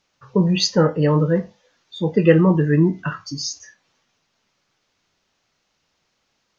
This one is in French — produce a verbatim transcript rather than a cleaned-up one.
Augustin et André sont également devenus artistes.